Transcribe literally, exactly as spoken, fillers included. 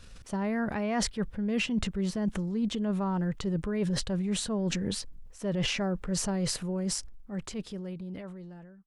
"Sire, I ask your permission to present the Legion of Honor to the bravest of your soldiers," said a sharp, precise voice, articulating every letter.